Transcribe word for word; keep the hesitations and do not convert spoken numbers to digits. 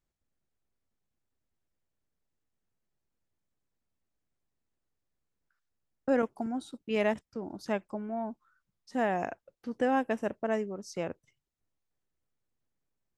Pero ¿cómo supieras tú? O sea, ¿cómo, o sea, tú te vas a casar para divorciarte?